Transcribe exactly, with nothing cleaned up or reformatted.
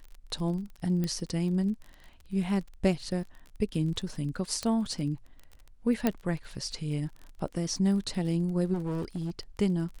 Tom and Mister Damon, you had better begin to think of starting. We've had breakfast here, but there's no telling where we will eat dinner